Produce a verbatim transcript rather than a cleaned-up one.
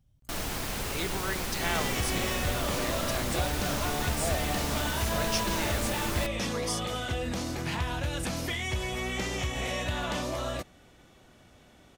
Neighboring towns in Tactile French and racing.